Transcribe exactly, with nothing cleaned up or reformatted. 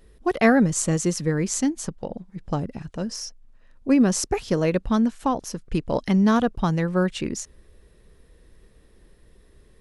"What Aramis says is very sensible," replied Athos. "We must speculate upon the faults of people, and not upon their virtues.